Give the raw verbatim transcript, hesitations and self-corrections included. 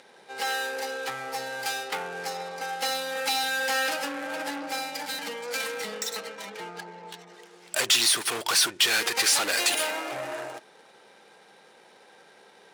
أجلس فوق سجادة صلاتي